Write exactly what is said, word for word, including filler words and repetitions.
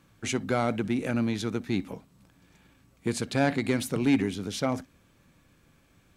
worship God to be enemies of the people. Its attack against the leaders of the South